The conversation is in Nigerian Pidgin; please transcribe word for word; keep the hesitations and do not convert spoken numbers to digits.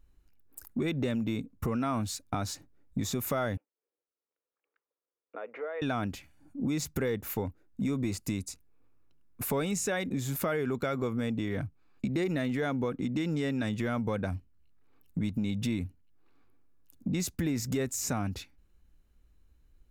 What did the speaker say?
wey dem dey pronounce as Yusufari. Na dry land wey spread for Yobe State. For inside Yusufari local government area, e dey Nigerian but e dey near Nigerian border with Niger. Dis place get sand.